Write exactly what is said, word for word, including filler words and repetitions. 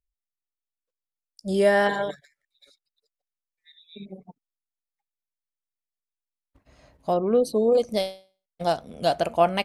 Iya. Kalau dulu sulit, nggak nggak nggak terkonek